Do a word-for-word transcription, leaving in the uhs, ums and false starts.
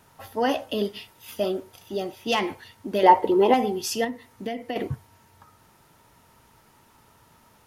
Fue el Cienciano de la Primera División del Perú.